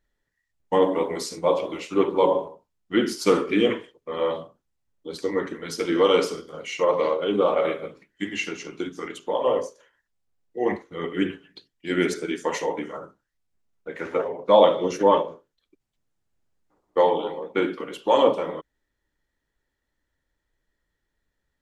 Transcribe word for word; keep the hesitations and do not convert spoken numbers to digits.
manuprāt, mēs esam atraduši ļoti labu vidusceļu tiem. Es domāju, ka mēs arī varēsim šādā veidā arī finišēt šo teritorijas plānojumu un viņu ieviest arī pašvaldībām. Tālāk došu vārdu galvenajiem teritorijas plānotājiem.